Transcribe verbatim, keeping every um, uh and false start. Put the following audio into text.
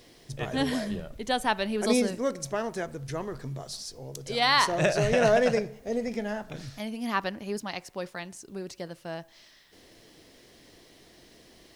By the way. Yeah. It does happen. He was I mean, also... Look, in Spinal Tap, the drummer combusts all the time. Yeah. So, so, you know, anything anything can happen. Anything can happen. He was my ex-boyfriend. We were together for